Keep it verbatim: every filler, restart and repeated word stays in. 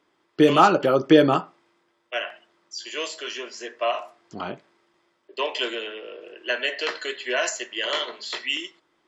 P M A, la période P M A. Voilà, chose que je ne faisais pas. Ouais. Donc le, la méthode que tu as, c'est bien, on suit